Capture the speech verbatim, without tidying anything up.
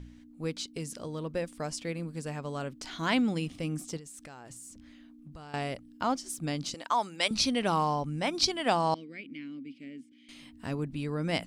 which is a little bit frustrating because I have a lot of timely things to discuss. But I'll just mention it. I'll mention it all, mention it all right now because I would be remiss.